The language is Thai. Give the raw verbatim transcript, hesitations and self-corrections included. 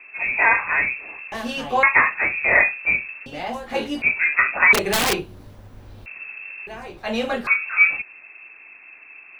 พี่ก็แมสให้พี่เด็กได้ได้อันนี้มัน